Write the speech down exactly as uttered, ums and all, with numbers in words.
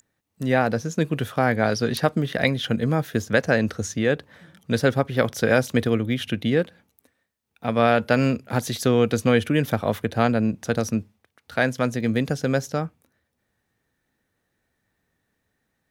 Ja, das ist eine gute Frage. Also, ich habe mich eigentlich schon immer fürs Wetter interessiert und deshalb habe ich auch zuerst Meteorologie studiert. Aber dann hat sich so das neue Studienfach aufgetan, dann zwanzig dreiundzwanzig im Wintersemester.